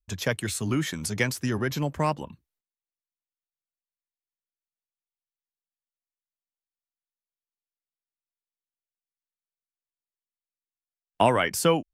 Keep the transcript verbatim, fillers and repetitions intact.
to check your solutions against the original problem. Alright, so